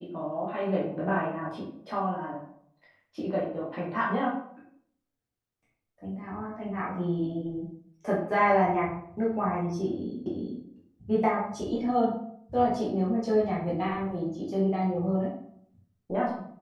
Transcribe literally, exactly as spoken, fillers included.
Chị có hay gảy một cái bài nào chị cho là chị gảy kiểu thành thạo nhất không? Thành thạo á, thành thạo thì thật ra là nhạc nước ngoài thì chị guitar của chị ít hơn. Tức là chị nếu mà chơi nhạc Việt Nam thì chị chơi guitar nhiều hơn đấy. Thế à?